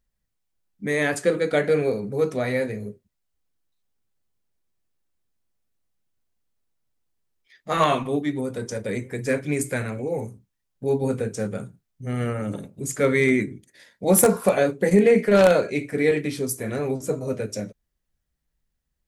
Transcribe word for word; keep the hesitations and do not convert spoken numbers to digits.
मैं आजकल का कार्टून वो बहुत वाहियात है वो। हाँ वो भी बहुत अच्छा था, एक जापानीज था ना वो वो बहुत अच्छा था। हाँ उसका भी वो सब फ- पहले का एक रियलिटी शोज थे ना, वो सब बहुत अच्छा था।